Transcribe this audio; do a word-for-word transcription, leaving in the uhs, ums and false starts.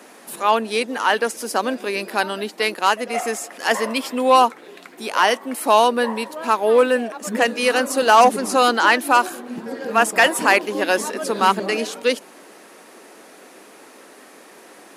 Frauen jeden Alters zusammenbringen kann. Und ich denke gerade dieses, also nicht nur die alten Formen mit Parolen skandieren zu laufen, sondern einfach was ganzheitlicheres zu machen, denke ich, spricht